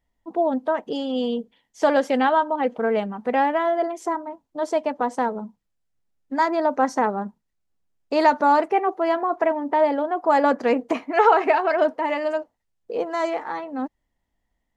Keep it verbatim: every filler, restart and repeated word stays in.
punto y solucionábamos el problema. Pero ahora del examen, no sé qué pasaba. Nadie lo pasaba. Y lo peor que nos podíamos preguntar el uno con el otro, y te lo voy a preguntar el uno. Y nadie, ay no.